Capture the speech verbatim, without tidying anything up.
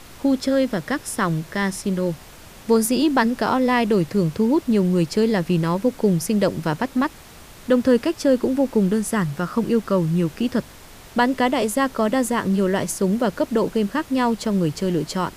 khu chơi và các sòng casino. Vốn dĩ bắn cá online đổi thưởng thu hút nhiều người chơi là vì nó vô cùng sinh động và bắt mắt. Đồng thời cách chơi cũng vô cùng đơn giản và không yêu cầu nhiều kỹ thuật. Bắn cá đại gia có đa dạng nhiều loại súng và cấp độ game khác nhau cho người chơi lựa chọn.